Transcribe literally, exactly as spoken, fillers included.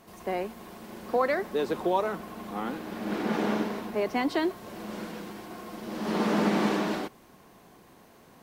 Stay. Quarter. There's a quarter. All right. Pay attention.